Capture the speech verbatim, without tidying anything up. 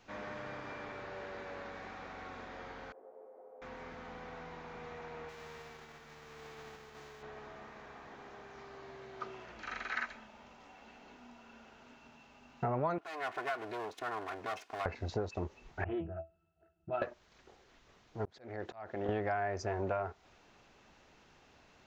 Now, the one thing I forgot to do is turn on my dust collection system. I hate that. But I'm sitting here talking to you guys, and uh,